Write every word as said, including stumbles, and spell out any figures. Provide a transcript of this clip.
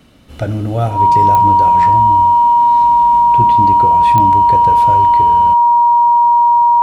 Panneau noir avec les larmes d'argent, toute une décoration, un beau catafalque.